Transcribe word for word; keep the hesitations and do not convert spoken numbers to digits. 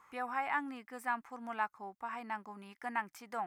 बेवहाय आंनि गोजाम फर्मुलाखौ बाहायनांगौनि गोनांथि दं।